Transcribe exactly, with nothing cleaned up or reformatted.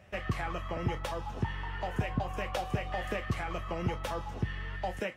That California purple. Off that, off that, off that, off that California purple. Off that.